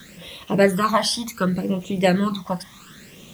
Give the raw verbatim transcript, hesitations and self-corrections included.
à base d'arachide, comme par exemple l'huile d'amande ou quoi que ce soit.